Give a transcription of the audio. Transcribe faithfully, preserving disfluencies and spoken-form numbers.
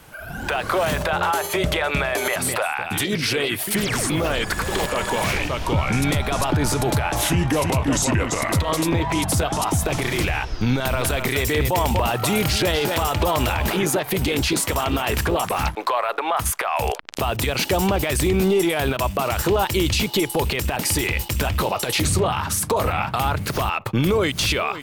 Такое-то офигенное место. Диджей фиг знает, кто такой. такой. Мегаватты звука, фигаватты света, тонны пицца, паста, гриля. На разогреве бомба. Диджей Подонок из офигенческого найт-клаба. Город Москва. Поддержка магазин нереального барахла и чики-поки такси. Такого-то числа. Скоро Арт Паб. Ну и чё?